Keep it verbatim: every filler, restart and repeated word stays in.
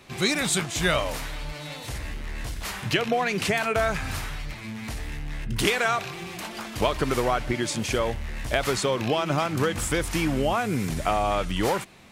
Peterson Show. Good morning, Canada. Get up. Welcome to the Rod Peterson Show, episode one fifty-one of your